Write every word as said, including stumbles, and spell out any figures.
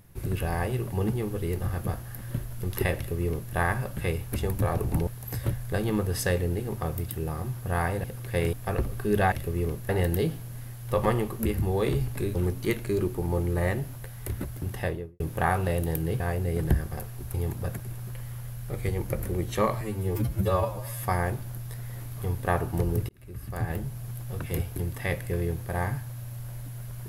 từ rái được muốn nhiều vật nó hai bạn chúng thẹp cái việc một đá ok chúng ta được một lấy nhưng mà tôi xây lên đấy không ở vị trí lắm rái này ok bạn cứ đại cái việc một cái này đấy tọt bao nhiêu cái biệt muối cứ một chiếc cứ được một môn lén theo giờ ra lên này đây này là bạn nhưng bật ok nhưng bật vùng chó hay nhưng đỏ phán nhưng ra được một người cứ phán ok nhưng thẹp giờ dùng ra